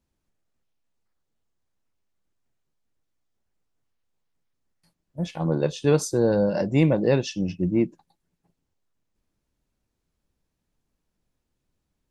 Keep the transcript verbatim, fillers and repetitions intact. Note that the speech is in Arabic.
ماشي يا عم، القرش دي بس آه، قديمة، القرش مش جديد.